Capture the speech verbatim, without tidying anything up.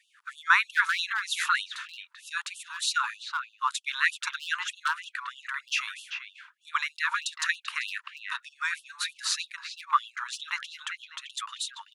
The remainder of the enemy's fleet, thirty-four sail, are to be left to the management of the Commander-in-Chief, who will endeavour to take care that the movements of the Seagoing Commander are as little interrupted as possible.